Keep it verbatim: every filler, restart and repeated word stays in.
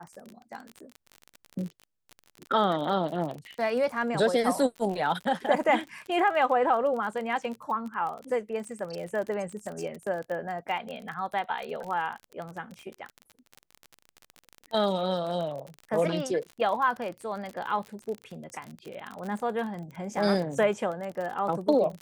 什么这样子。嗯嗯嗯，对，因为他没有回头，你就先素描，对对，因为他没有回头路嘛，所以你要先框好这边是什么颜色，这边是什么颜色的那个概念，然后再把油画用上去这样子。嗯嗯嗯，可是油画可以做那个凹凸不平的感觉啊，我那时候就很很想要追求那个凹凸不平，嗯